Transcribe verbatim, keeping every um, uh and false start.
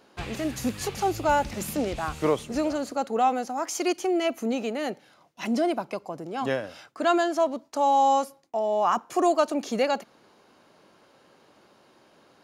이제는 주축 선수가 됐습니다. 그렇습니다. 유승용 선수가 돌아오면서 확실히 팀 내 분위기는 완전히 바뀌었거든요. 예. 그러면서부터 어, 앞으로가 좀 기대가